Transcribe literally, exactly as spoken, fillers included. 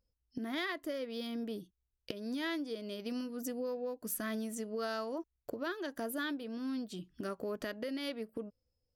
Naye ate ebyembi, ennyanja eno eri mu buzibu obw'okusaanyizibwawo kubanga kazambi mungi nga kw'otadde n'ebikudu.